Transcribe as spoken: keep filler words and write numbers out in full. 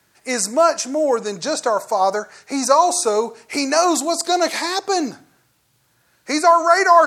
is much more than just our Father. He's also, He knows what's going to happen. He's our radar